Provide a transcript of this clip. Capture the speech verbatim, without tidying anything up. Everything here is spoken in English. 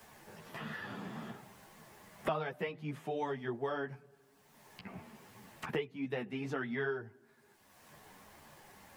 Father, I thank you for your word. I thank you that these are your